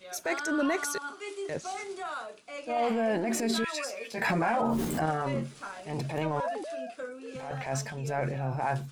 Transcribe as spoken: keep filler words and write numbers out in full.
expect in the next yes. So the next issue is just to come out, um, and depending on when the podcast comes out, it'll have